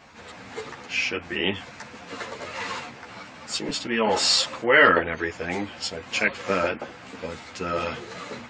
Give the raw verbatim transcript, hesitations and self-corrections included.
should be. It seems to be all square and everything, so I've checked that, but uh,